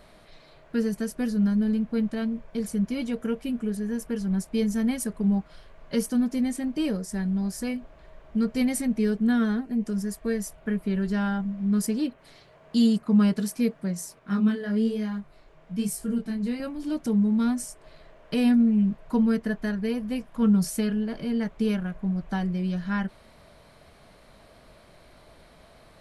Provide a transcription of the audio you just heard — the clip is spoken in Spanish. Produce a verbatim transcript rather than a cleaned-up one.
pues estas personas no le encuentran el sentido. Yo creo que incluso esas personas piensan eso, como esto no tiene sentido, o sea, no sé, no tiene sentido nada, entonces pues prefiero ya no seguir. Y como hay otros que pues aman la vida, disfrutan, yo digamos lo tomo más em, como de tratar de, de conocer la, eh, la tierra como tal, de viajar